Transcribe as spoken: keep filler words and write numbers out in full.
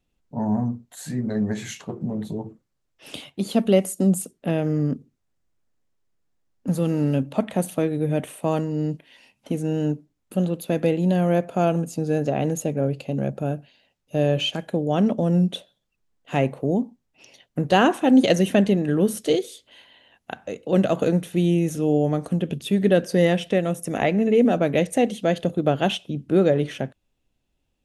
und ziehen irgendwelche Strippen und so. Ich habe letztens ähm, so eine Podcast-Folge gehört von diesen, von so zwei Berliner Rappern, beziehungsweise der eine ist ja, glaube ich, kein Rapper, äh, Shake One und Heiko. Und da fand ich, also ich fand den lustig äh, und auch irgendwie so, man konnte Bezüge dazu herstellen aus dem eigenen Leben, aber gleichzeitig war ich doch überrascht, wie bürgerlich Shake